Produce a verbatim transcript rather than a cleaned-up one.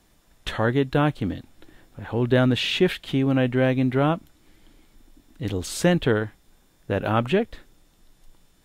target document. If I hold down the Shift key when I drag and drop, it'll center that object.